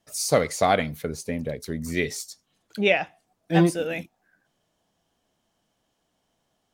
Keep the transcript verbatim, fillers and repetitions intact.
it's so exciting for the Steam Deck to exist. Yeah, absolutely. And